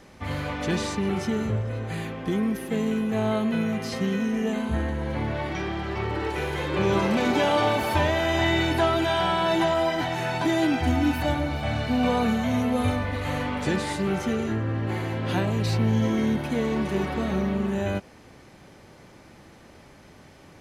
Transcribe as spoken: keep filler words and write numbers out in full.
这世界并非那么凄凉，我们要飞到那遥远地方，望一望，这世界还是一片的光亮。